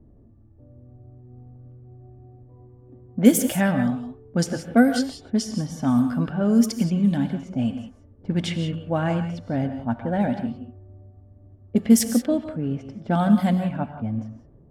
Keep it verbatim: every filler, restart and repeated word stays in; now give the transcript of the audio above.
This carol was the first Christmas song composed in the United States to achieve widespread popularity. Episcopal priest John Henry Hopkins